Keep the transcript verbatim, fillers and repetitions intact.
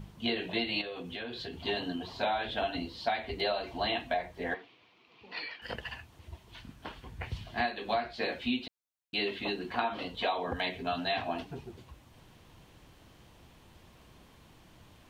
get a video of Joseph doing the massage on his psychedelic lamp back there. I had to watch that a few times to get a few of the comments y'all were making on that one.